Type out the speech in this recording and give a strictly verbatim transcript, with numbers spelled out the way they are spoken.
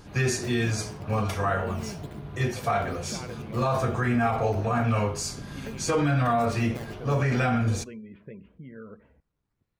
This is one of the drier ones. It's fabulous. Lots of green apple, lime notes, some minerality, lovely lemons. These things here.